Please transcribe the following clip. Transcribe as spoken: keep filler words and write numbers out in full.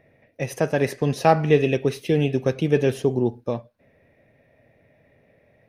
È stata responsabile delle questioni educative del suo gruppo.